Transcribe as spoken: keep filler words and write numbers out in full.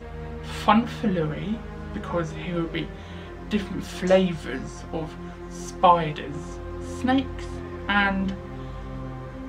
funfillery because here will be different flavours of spiders, snakes and